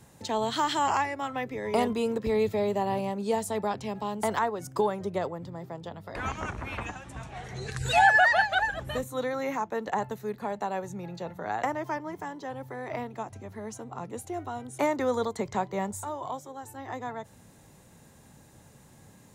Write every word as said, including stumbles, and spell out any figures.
Chella, haha, I am on my period. And being the period fairy that I am, yes, I brought tampons, and I was going to get one to my friend Jennifer. Girl, I'm on a period. This literally happened at the food cart that I was meeting Jennifer at. And I finally found Jennifer and got to give her some August tampons and do a little TikTok dance. Oh, also last night I got rec-